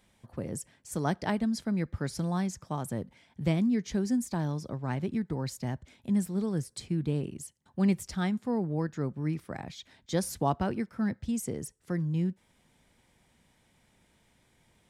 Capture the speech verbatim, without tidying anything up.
quiz, select items from your personalized closet, then your chosen styles arrive at your doorstep in as little as two days. When it's time for a wardrobe refresh, just swap out your current pieces for new